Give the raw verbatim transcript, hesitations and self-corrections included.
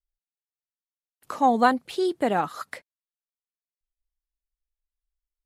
Cólan píperach.